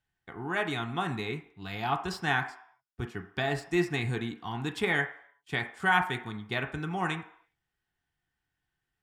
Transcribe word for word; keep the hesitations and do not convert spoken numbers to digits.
Get ready on Monday, lay out the snacks, put your best Disney hoodie on the chair, check traffic when you get up in the morning,